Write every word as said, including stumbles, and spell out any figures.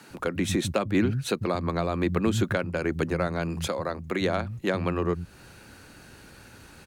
kondisi stabil setelah mengalami penusukan dari penyerangan seorang pria yang menurut